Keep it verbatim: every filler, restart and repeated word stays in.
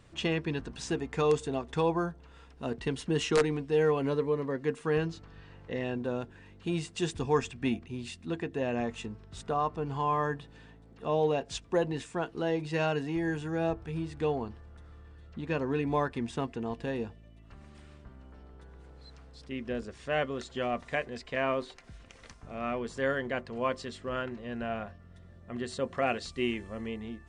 champion at the Pacific Coast in October. Uh, Tim Smith showed him there, another one of our good friends, and uh, he's just a horse to beat. He's look at that action, stopping hard, all that spreading his front legs out, his ears are up, he's going. You got to really mark him something, I'll tell you. Steve does a fabulous job cutting his cows. Uh, I was there and got to watch this run, and uh, I'm just so proud of Steve. I mean, he